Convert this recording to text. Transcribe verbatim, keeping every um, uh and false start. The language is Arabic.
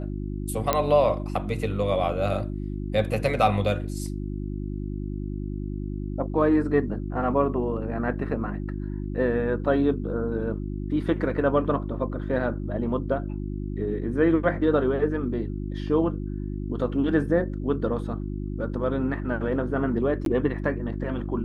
سبحان الله حبيت اللغة بعدها. هي بتعتمد على المدرس. طب كويس جدا، انا برضو يعني اتفق معاك. آه طيب، آه في فكره كده برضو انا كنت بفكر فيها بقالي مده. آه ازاي الواحد يقدر يوازن بين الشغل وتطوير الذات والدراسه، باعتبار ان احنا بقينا في زمن دلوقتي بقى بتحتاج انك تعمل كل